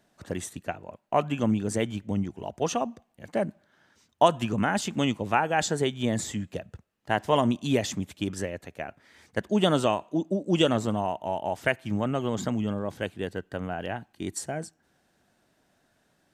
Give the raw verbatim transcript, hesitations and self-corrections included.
karakterisztikával. Addig, amíg az egyik mondjuk laposabb, érted? Addig a másik, mondjuk a vágás az egy ilyen szűkebb. Tehát valami ilyesmit képzeljetek el. Tehát ugyanaz a, u, ugyanazon a, a, a frekin vannak, de most nem ugyanarra a frekire tettem, várjál, kétszáz.